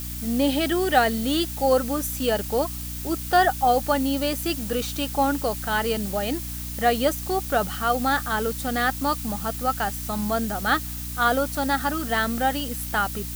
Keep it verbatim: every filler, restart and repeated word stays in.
नेहरू र ली कोर्बुसियरको उत्तर औपनिवेशिक दृष्टिकोणको कार्यान्वयन र यसको प्रभावमा आलोचनात्मक महत्त्वका सम्बन्धमा आलोचनाहरू राम्ररी स्थापित